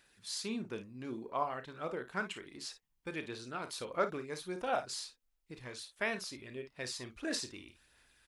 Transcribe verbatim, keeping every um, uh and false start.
I've seen the new art in other countries, but it is not so ugly as with us. It has fancy and it has simplicity.